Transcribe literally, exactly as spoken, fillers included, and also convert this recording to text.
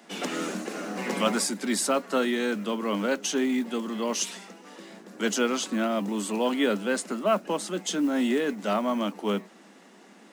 dvadeset tri sata je, dobro vam veče i dobrodošli. Večerašnja bluzologija dvesta dva posvećena je damama koje